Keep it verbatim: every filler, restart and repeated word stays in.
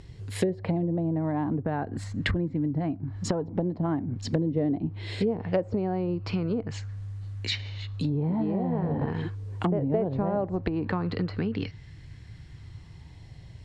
first came to me in around about twenty seventeen. So it's been a time. It's been a journey. Yeah, that's nearly ten years. Yeah. Yeah. Oh that, that child would be going to intermediate.